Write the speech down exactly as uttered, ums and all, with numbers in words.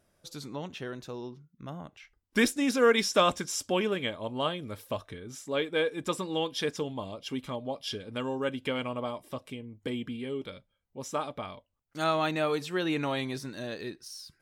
doesn't launch here until March. Disney's already started spoiling it online, the fuckers. Like, it doesn't launch here till March, we can't watch it, and they're already going on about fucking Baby Yoda. What's that about? Oh, I know, it's really annoying, isn't it? It's